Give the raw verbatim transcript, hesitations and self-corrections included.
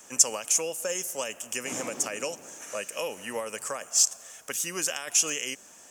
intellectual faith, like giving him a title, like, oh, you are the Christ. But he was actually a